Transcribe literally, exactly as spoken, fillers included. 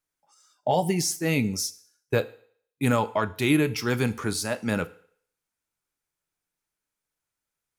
All these things that, you know, are data-driven presentment of